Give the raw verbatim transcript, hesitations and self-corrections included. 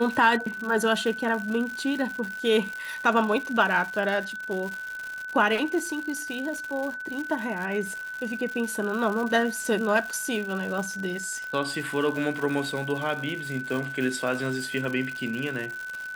vontade, mas eu achei que era mentira, porque tava muito barato, era tipo quarenta e cinco esfirras por trinta reais. Eu fiquei pensando, não, não deve ser, não é possível um negócio desse. Só se for alguma promoção do Habib's, então, porque eles fazem as esfirras bem pequenininhas, né?